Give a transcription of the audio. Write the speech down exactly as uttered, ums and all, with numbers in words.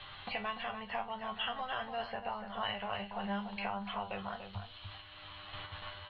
که من هم می‌توانم همان اندازه به آنها ارائه کنم که آنها به من.